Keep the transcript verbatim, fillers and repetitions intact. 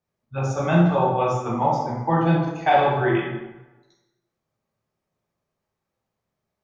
The Simmental was the most important cattle breed.